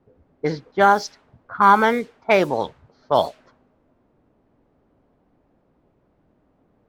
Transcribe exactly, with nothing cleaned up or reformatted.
is just common table salt.